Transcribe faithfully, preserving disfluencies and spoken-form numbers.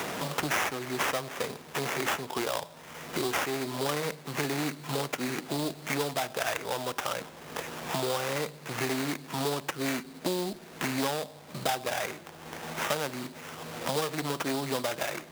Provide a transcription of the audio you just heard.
I want to show you something in Haitian Creole. You say, moi vle montrer ou yon bagay. One more time. Moi vle montrer ou yon bagay. Finally, moi vle montrer ou yon bagay.